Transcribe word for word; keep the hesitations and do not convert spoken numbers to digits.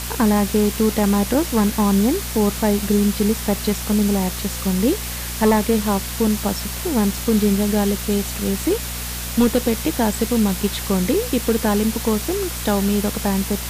అలాగే two tomatoes, one onion, four five green chillies cut చేసుకొని ఇందులో యాడ్ చేసుకోండి. అలాగే హాఫ్ స్పూన్ పసుపు, one spoon ginger garlic paste వేసి మూత పెట్టి కాసేపు మగ్గించుకోండి. ఇప్పుడు తాలింపు కోసం స్టవ్ మీద ఒక ప్యాన్ పెట్టి